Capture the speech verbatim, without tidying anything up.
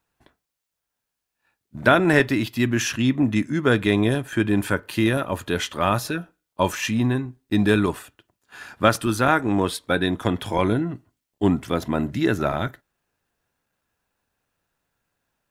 Dann hätte ich dir beschrieben die Übergänge für den Verkehr auf der Straße, auf Schienen, in der Luft. Was du sagen musst bei den Kontrollen und was man dir sagt,